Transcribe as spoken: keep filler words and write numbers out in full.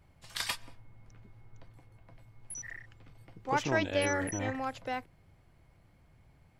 Watch right there right and watch back.